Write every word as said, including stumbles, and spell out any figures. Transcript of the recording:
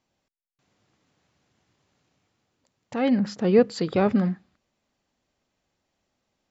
тайна остается явным